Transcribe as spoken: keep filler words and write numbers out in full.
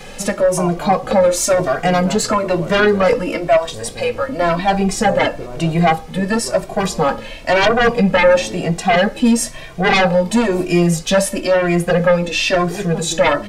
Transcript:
Goes in the co color silver, and I'm just going to very lightly embellish this paper. Now, having said that, do you have to do this? Of course not. And I won't embellish the entire piece. What I will do is just the areas that are going to show through the star.